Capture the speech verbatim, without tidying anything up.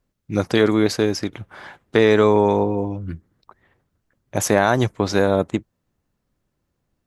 No estoy orgulloso de decirlo. Pero hace años, pues, o sea,